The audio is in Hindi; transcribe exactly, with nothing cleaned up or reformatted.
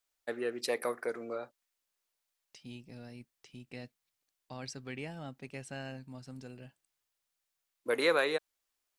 अभी अभी चेकआउट करूंगा। ठीक है भाई, ठीक है। और सब बढ़िया? वहाँ पे कैसा मौसम चल रहा है? बढ़िया भाई।